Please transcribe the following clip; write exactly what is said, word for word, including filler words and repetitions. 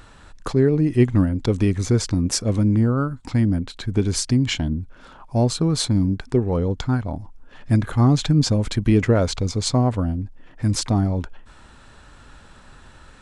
Clearly ignorant of the existence of a nearer claimant to the distinction, also assumed the royal title, and caused himself to be addressed as a sovereign, and styled